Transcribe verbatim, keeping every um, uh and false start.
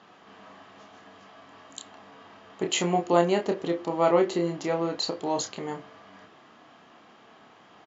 почему планеты при повороте не делаются плоскими